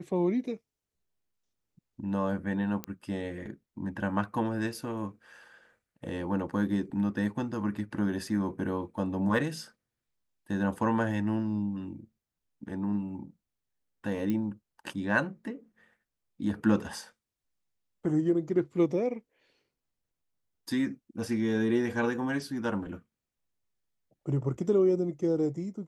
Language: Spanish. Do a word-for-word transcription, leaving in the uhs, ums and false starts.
favorita? No es veneno porque mientras más comes de eso, eh, bueno, puede que no te des cuenta porque es progresivo, pero cuando mueres, te transformas en un, en un tallarín gigante y explotas. Pero yo no quiero explotar. Sí, así que deberías dejar de comer eso y dármelo. Pero ¿por qué te lo voy a tener que dar a ti? ¿Tú